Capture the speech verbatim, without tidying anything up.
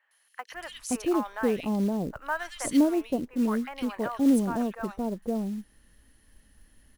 I could have stayed, I could have all, stayed night, all night, but Mother sent, but Mother sent to me before anyone else had thought of going.